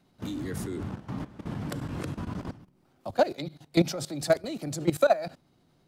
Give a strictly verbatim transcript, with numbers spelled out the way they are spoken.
eat your food. Okay, in interesting technique. And to be fair,